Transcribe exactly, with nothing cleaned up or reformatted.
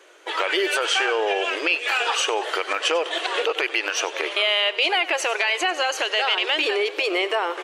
Calița și eu mic și o cărnăcior, tot e bine și ok. E bine că se organizează astfel de evenimente? Bine, e bine, da.